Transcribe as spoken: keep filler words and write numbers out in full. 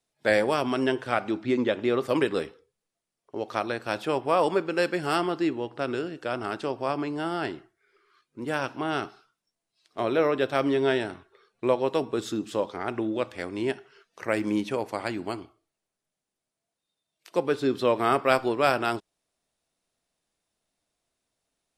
แต่ว่ามันยังขาดอยู่เพียงอย่างเดียวแล้วสำเร็จเลยเขาบอกขาดอะไรขาดช่อฟ้าโอ้ไม่เป็นไรไปหามาที่บอกท่านเอ้ยการหาช่อฟ้าไม่ง่ายมันยากมากอ๋อแล้วเราจะทำยังไงอ่ะเราก็ต้องไปสืบเสาะหาดูว่าแถวนี้ใครมีช่อฟ้าอยู่บ้างก็ไปสืบเสาะหาปรากฏว่านาง